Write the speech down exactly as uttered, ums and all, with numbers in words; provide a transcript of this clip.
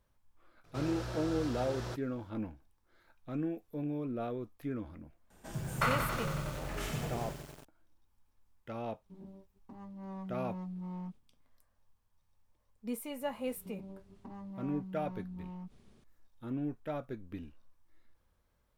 Anu ongo lao tino hano. Anu ongo lao tino hano. Top. Top. Top. This is a haystack. Anu topic bill. Anu topic bill.